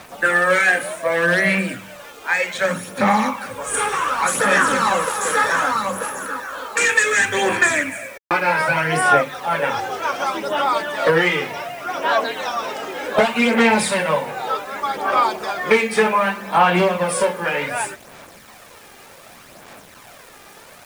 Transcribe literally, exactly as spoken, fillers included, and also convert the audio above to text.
The referee. I just talk. I give me the movement. Honor and respect. Honor. Real. Don't give me a say now. Benjamin, all you have a surprise.